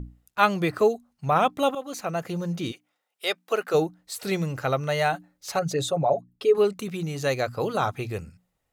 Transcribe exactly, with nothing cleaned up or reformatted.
आं बेखौ माब्लाबाबो सानाखैमोन दि एपफोरखौ स्ट्रिमिं खालामनाया सानसे समाव केबोल टि.भि.नि जायगाखौ लाफैगोन!